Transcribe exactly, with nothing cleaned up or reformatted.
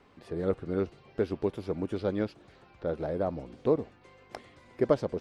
Serían los primeros presupuestos en muchos años tras la era Montoro. ¿Qué pasa? Pues